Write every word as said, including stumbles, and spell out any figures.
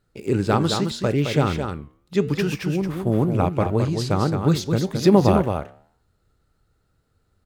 الزامس سۭتۍ پریشان زِ بہٕ چھُس چون فون لاپروٲہی سان ؤسۍ پینُک ذمہٕ وار۔